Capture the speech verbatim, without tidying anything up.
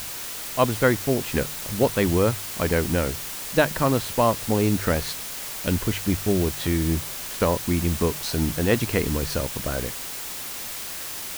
I was very fortunate, and what they were, I don't know. That kind of sparked my interest and pushed me forward to start reading books and, and educating myself about it.